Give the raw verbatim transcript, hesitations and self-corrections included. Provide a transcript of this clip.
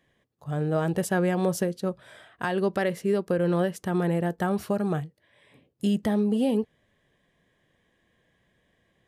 Cuando antes habíamos hecho algo parecido, pero no de esta manera tan formal. Y también